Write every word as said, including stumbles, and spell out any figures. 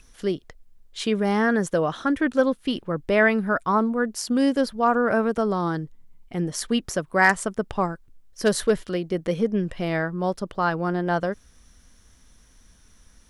fleet. She ran as though a hundred little feet were bearing her onward, smooth as water over the lawn and the sweeps of grass of the park. So swiftly did the hidden pair multiply one another